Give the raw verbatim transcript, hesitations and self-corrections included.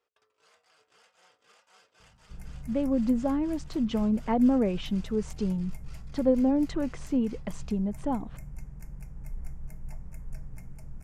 They were desirous to join admiration to esteem, till they learned to exceed esteem itself.